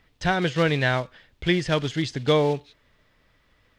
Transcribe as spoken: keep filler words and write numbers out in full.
Time is running out. Please help us reach the goal.